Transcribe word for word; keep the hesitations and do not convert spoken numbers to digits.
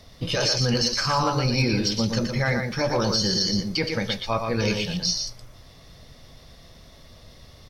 adjustment is commonly used when comparing prevalences in different populations.